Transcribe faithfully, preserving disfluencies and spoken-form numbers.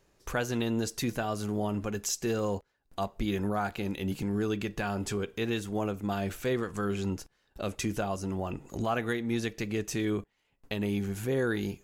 present in this two thousand one, but it's still upbeat and rocking, and you can really get down to it. It is one of my favorite versions of two thousand one. A lot of great music to get to, and a very,